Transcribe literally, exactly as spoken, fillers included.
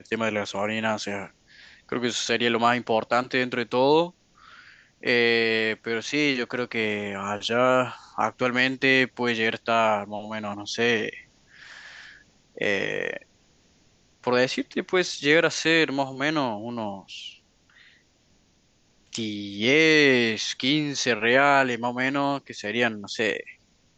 el tema de la sobrina, o sea, creo que eso sería lo más importante dentro de todo. Eh, pero sí, yo creo que allá actualmente puede llegar a estar más o menos, no sé, eh, por decirte, pues llegar a ser más o menos unos diez quince reales, más o menos, que serían, no sé,